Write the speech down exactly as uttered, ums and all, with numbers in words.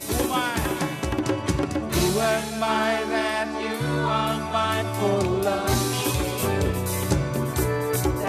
Who am I? Who am I that you are mindful of?